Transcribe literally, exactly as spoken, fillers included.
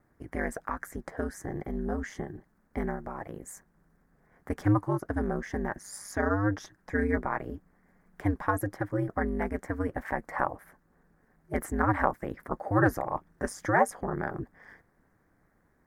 there is oxytocin in motion in our bodies. The chemicals of emotion that surge through your body can positively or negatively affect health. It's not healthy for cortisol, the stress hormone,